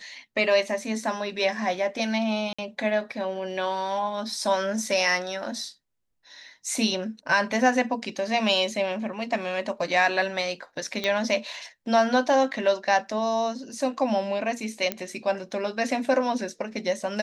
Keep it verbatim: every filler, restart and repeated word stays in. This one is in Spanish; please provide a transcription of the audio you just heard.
pero esa sí está muy vieja. Ella tiene creo que unos once años. Sí, antes hace poquito se me, se me enfermó y también me tocó llevarla al médico. Pues que yo no sé, ¿no has notado que los gatos son como muy resistentes y cuando tú los ves enfermos es porque ya están